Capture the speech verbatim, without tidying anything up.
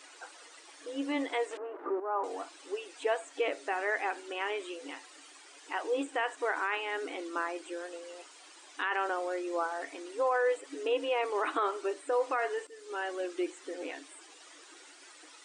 Even as we grow, we just get better at managing it. At least that's where I am in my journey. I don't know where you are in yours. Maybe I'm wrong, but so far this is my lived experience.